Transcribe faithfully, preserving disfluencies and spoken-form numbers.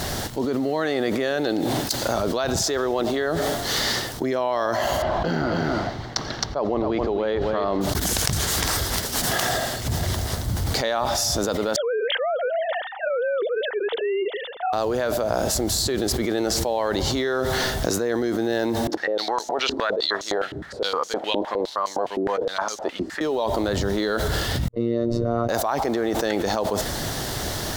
Well, good morning again, and uh, glad to see everyone here. We are about one about week one away, week away from chaos. Is that the best? Uh, we have uh, some students beginning this fall already here as they are moving in, and we're, we're just glad that you're here. So a big welcome from Riverwood, and I hope that you feel welcome as you're here. And uh, if I can do anything to help with